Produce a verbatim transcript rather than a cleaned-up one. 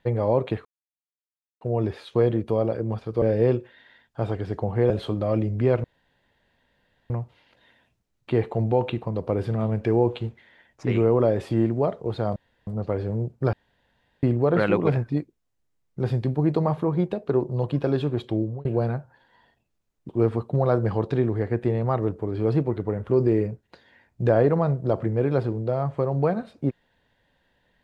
Vengador, que es como el esfuerzo y toda la, muestra toda la de él, hasta que se congela el soldado del invierno, que es con Bucky, cuando aparece nuevamente Bucky, y Sí, luego la de Civil War, o sea, me pareció, un- la Civil War una estuvo, la locura. sentí, la sentí un poquito más flojita, pero no quita el hecho que estuvo muy buena. Fue fue como la mejor trilogía que tiene Marvel, por decirlo así, porque por ejemplo de, de Iron Man, la primera y la segunda fueron buenas, y